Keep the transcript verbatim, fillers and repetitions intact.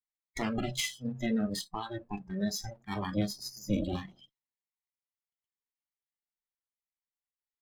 Cambridge no tiene obispado y pertenece a la diócesis de Ely.